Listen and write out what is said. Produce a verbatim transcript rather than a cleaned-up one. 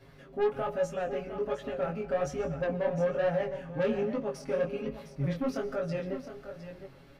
Court का फैसला आते हिंदू पक्ष ने कहा कि काशी अब बम बम बोल रहा है। वही हिंदू पक्ष के वकील विष्णु शंकर जैन ने